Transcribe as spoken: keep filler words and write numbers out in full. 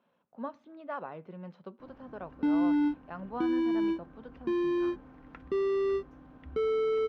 고맙습니다 말 들으면 저도 뿌듯하더라고요. 양보하는 사람이 더 뿌듯한 순간.